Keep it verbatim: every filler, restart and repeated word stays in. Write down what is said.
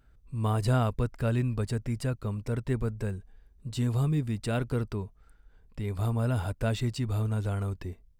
माझ्या आपत्कालीन बचतीच्या कमतरतेबद्दल जेव्हा मी विचार करतो तेव्हा मला हताशेची भावना जाणवते.